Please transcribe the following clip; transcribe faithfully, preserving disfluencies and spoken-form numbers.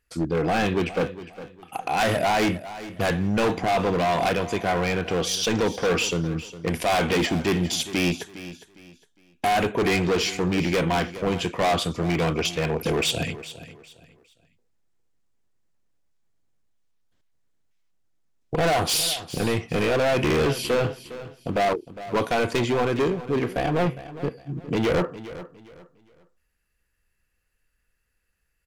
through their language, but I, I had no problem at all. I don't think I ran into a single person in five days who didn't speak adequate English for me to get my points across and for me to understand what they were saying. What else? Any any other ideas uh, about what kind of things you want to do with your family in Europe?